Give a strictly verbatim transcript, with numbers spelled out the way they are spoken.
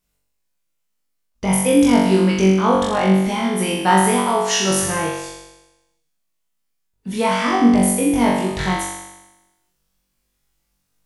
Das Interview mit dem Autor im Fernsehen war sehr aufschlussreich. Wir haben das Interview transkribiert.